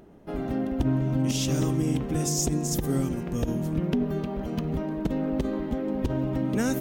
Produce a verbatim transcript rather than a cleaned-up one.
You shower me blessings from above.